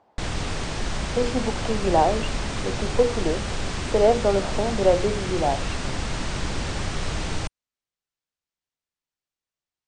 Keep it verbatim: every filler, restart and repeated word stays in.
Petit bouquet village, le plus populeux, s'élève dans le fond de la baie du village.